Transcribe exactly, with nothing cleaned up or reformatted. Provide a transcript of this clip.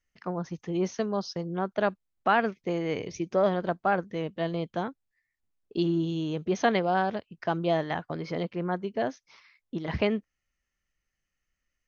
Es como si estuviésemos en otra parte, de, situados en otra parte del planeta y empieza a nevar y cambia las condiciones climáticas y la gente